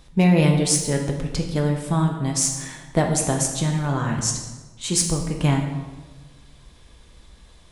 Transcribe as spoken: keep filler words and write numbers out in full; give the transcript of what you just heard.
Mary understood the particular fondness that was thus generalized. She spoke again.